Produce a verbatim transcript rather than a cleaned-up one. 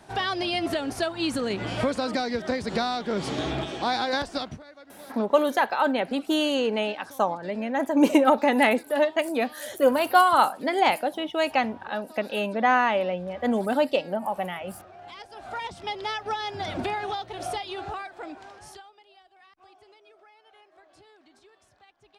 Found the end zone so easily. First, I just gotta give thanks to God because I I asked I prayed. หนูก็รู้จักเอาเนี่ยพี่ๆในอักษรอะไรเงี้ยน่าจะมี organizer ทั้งเยอะหรือไม่ก็นั่นแหละก็ช่วยๆกันกันเองก็ได้อะไรเงี้ยแต่หนูไม่ค่อยเก่งเรื่อง organize. As a freshman, that run very well could have set you apart from so many other athletes, and then you ran it in for two. Did you expect to get